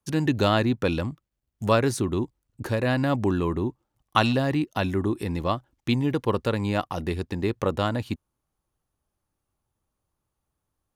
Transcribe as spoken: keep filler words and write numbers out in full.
President Gary Pellam, Varasudu, gharana Bullodu, Allari Alludu എന്നിവ പിന്നീട് പുറത്തിറങ്ങിയ അദ്ദേഹത്തിന്റെ പ്രധാന ഹിറ്റുകളായിരുന്നു.